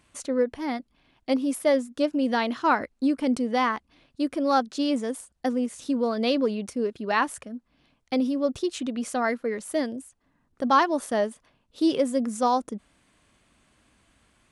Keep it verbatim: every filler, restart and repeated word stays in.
to repent, and he says, give me thine heart. You can do that. You can love Jesus, at least he will enable you to if you ask him, and he will teach you to be sorry for your sins. The Bible says he is exalted.